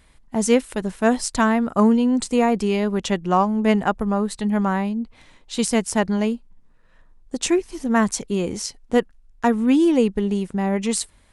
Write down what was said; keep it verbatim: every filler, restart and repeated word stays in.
As if for the first time owning to the idea which had long been uppermost in her mind, she said suddenly, "The truth of the matter is that I really believe marriage is